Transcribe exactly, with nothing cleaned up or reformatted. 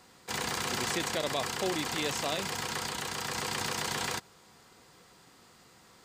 You can see it's got about forty P S I.